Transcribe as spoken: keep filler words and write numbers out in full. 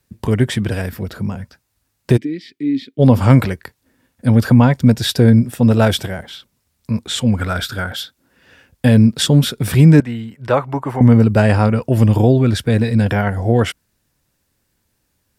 productiebedrijf wordt gemaakt. Dit is, is onafhankelijk en wordt gemaakt met de steun van de luisteraars. Sommige luisteraars. En soms vrienden die dagboeken voor me willen bijhouden of een rol willen spelen in een rare hoorspel.